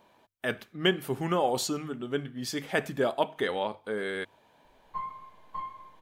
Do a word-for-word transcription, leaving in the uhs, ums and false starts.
at mænd for hundrede år siden ville nødvendigvis ikke have de der opgaver, øh,